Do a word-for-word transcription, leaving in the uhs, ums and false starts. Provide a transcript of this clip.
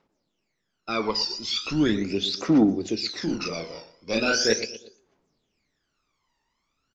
I was screwing the screw with a screwdriver. Then I said,